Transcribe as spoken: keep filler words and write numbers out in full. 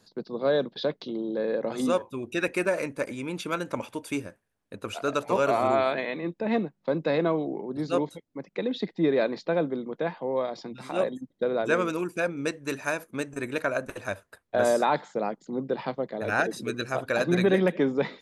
بتتغير بشكل رهيب يعني. بالظبط، وكده كده انت يمين شمال انت محطوط فيها، انت مش هتقدر هو تغير الظروف. آه، يعني انت هنا فانت هنا و- ودي بالظبط. ظروفك، ما تتكلمش كتير يعني، اشتغل بالمتاح هو عشان تحقق اللي بالظبط، انت بتعمل زي ما عليه. بنقول فاهم، مد الحاف مد رجلك على قد لحافك آه بس. العكس، العكس، مد لحافك على قد العكس، مد رجليك، لحافك على قد هتمد رجلك رجلك ازاي؟